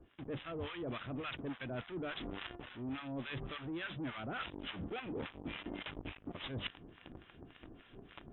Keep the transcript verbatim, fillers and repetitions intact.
empezado hoy a bajar las temperaturas, uno de estos días nevará, supongo. No sé.